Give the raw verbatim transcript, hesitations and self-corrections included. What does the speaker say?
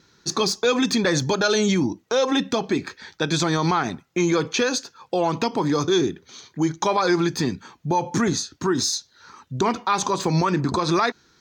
Discuss everything that is bothering you, every topic that is on your mind, in your chest or on top of your head. We cover everything. But please, please, don't ask us for money, because like